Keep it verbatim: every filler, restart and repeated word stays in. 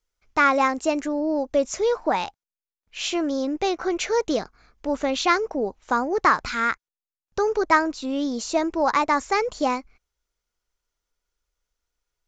大量建筑物被摧毁，市民被困车顶，部分山谷房屋倒塌。东部当局已宣布哀悼三天。